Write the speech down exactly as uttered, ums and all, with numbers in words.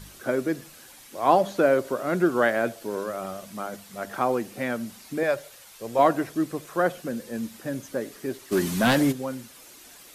COVID. Also, for undergrad, for uh, my, my colleague Cam Smith, the largest group of freshmen in Penn State's history, ninety-one